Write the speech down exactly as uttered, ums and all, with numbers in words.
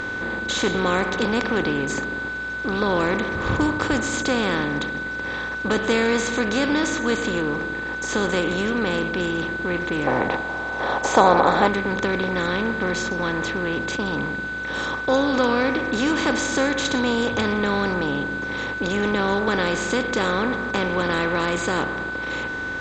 should mark iniquities. Lord, who could stand? But there is forgiveness with you, so that you may be revered. Psalm one thirty-nine, verse one through eighteen. O Lord, you have searched me and known me. You know when I sit down and when I rise up.